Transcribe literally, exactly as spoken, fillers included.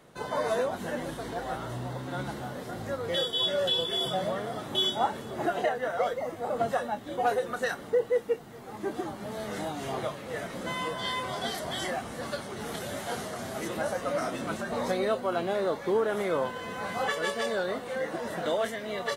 Se han ido por la nueve de octubre, amigo. ¿Por ahí se han ido, eh? Todos se han ido.